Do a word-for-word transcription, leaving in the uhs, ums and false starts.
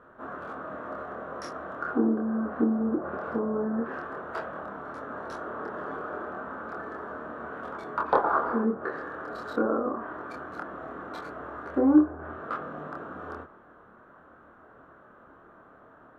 convert like so. Okay.